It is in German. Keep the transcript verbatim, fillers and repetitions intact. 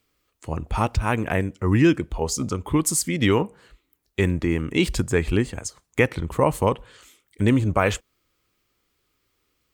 vor ein paar Tagen ein Reel gepostet, so ein kurzes Video, in dem ich tatsächlich, also Gatlin Crawford, in dem ich ein Beispiel